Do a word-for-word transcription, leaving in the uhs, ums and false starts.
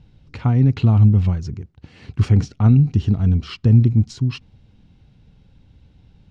keine klaren Beweise gibt. Du fängst an, dich in einem ständigen Zustand